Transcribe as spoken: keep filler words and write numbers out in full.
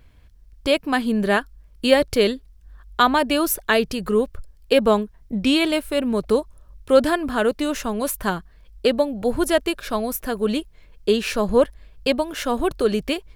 take Mahindra, Airtel, Amadeus IT group এবং ডিএলএফের মতো প্রধান ভারতীয় সংস্থা এবং বহুজাতিক সংস্থাগুলি এই শহর এবং শহরতলিতে